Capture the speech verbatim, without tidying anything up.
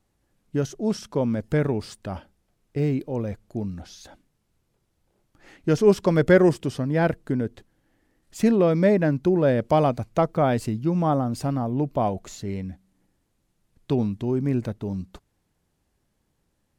jos uskomme perusta ei ole kunnossa. Jos uskomme perustus on järkkynyt, silloin meidän tulee palata takaisin Jumalan sanan lupauksiin, tuntui miltä tuntuu.